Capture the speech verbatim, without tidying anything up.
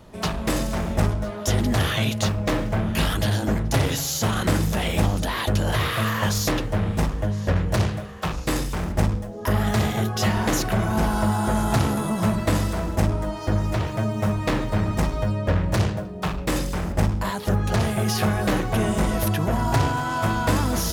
Tonight, content is unveiled at last, and it has grown. At the place where the gift was,